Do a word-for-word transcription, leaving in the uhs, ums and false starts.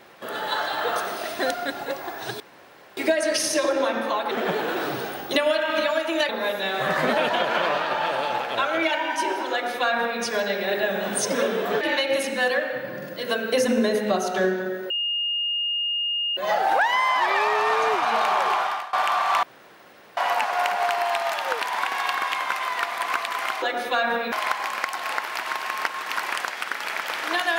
You guys are so in my pocket. You know what? The only thing that right now. I'm gonna be on YouTube for like five weeks running. I know. It's cool. What can make this better is a, is a Mythbuster. Like five weeks. No, no.